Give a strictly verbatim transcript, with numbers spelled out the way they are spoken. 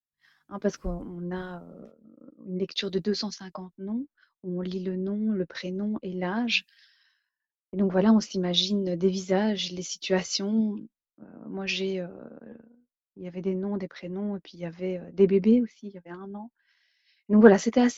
Hein, parce qu'on on a, heu, une lecture de deux cent cinquante noms, où on lit le nom, le prénom et l'âge. Et donc voilà, on s'imagine des visages, les situations. Heu, moi j'ai, heu, il y avait des noms, des prénoms et puis il y avait, heu, des bébés aussi, il y avait un an. Donc voilà, c'était assez